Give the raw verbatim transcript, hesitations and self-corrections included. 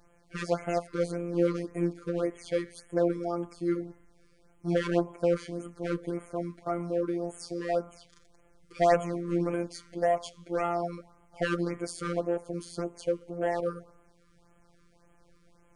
has a half dozen nearly inchoate shapes floating on cube, modeled portions broken from primordial sludge, podgy ruminants blotched brown, hardly discernible from silt-choked water.